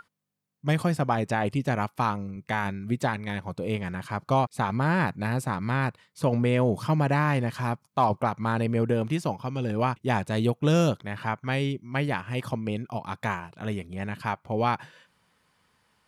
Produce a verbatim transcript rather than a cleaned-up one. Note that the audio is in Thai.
ไม่ค่อยสบายใจที่จะรับฟังการวิจารณ์งานของตัวเองอะนะครับก็สามารถนะสามารถส่งเมลเข้ามาได้นะครับตอบกลับมาในเมลเดิมที่ส่งเข้ามาเลยว่าอยากจะยกเลิกนะครับไม่ไม่อยากให้คอมเมนต์ออกอากาศอะไรอย่างเงี้ยนะครับเพราะว่า